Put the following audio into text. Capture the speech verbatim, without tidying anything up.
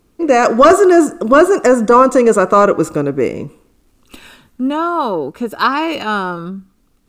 That wasn't as wasn't as daunting as I thought it was going to be. No, because I um